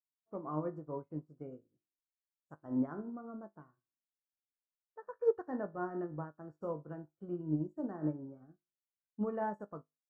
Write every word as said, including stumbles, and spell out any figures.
From our devotion today, sa kanyang mga mata. Nakakita ka na ba ng batang sobrang clingy sa nanay niya? Mula sa pag